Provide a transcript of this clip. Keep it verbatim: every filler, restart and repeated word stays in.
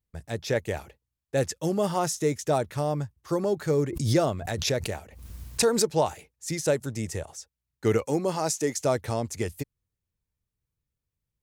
at checkout. That's omaha steaks dot com, promo code YUM at checkout. Terms apply. See site for details. Go to omaha steaks dot com to get